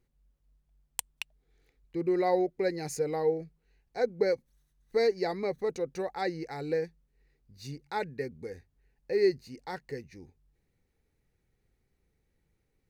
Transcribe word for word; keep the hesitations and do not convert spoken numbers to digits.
Toɖolawo kple nyaselawo. Egbe ƒe yame ƒe tɔtrɔ ayi ale: dzi aɖe gbe eye dzi ake dzo.